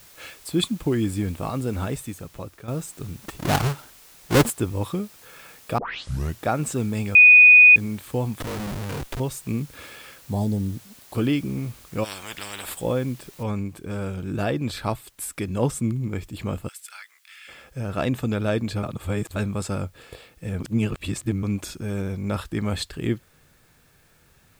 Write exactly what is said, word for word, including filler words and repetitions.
Zwischen Poesie und Wahnsinn heißt dieser Podcast und ja, letzte Woche gab es eine ganze Menge in Form von äh, Thorsten, meinem Kollegen, ja, mittlerweile Freund und äh, Leidenschaftsgenossen, möchte ich mal fast sagen. Äh, rein von der Leidenschaft auf allem, was er äh, in ihre Piste nimmt und äh, nachdem er strebt.